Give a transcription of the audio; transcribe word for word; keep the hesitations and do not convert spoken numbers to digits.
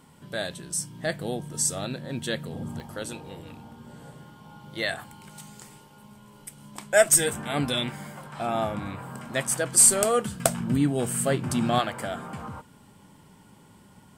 Badges. Heckle, the sun, and Jekyll, the crescent moon. Yeah. That's it. I'm done. Um, next episode, we will fight Demonica.